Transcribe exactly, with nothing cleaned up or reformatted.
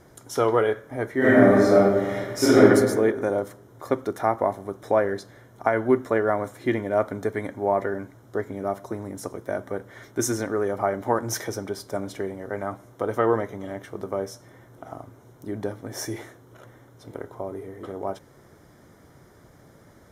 So what I have here is a scissor slate that I've clipped the top off of with pliers. I would play around with heating it up and dipping it in water and breaking it off cleanly and stuff like that, but this isn't really of high importance because I'm just demonstrating it right now. But if I were making an actual device, um, you'd definitely see some better quality here. You gotta watch.